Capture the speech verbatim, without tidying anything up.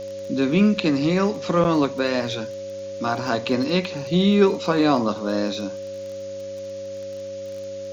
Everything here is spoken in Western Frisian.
De wyn kin heel freonlik wêze, mar hy kin ek hiel fijannich wêze.